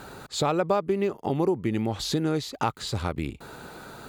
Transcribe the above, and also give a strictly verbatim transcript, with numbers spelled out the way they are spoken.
ثعلبہ بن عمرو بن محصن ٲسؠ اَکھ صُحابی.